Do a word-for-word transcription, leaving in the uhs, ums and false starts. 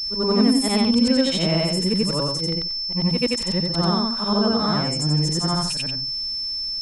Woman sank into a chair as if exhausted, and fixed her dark, hollow eyes on Missus Ostrom.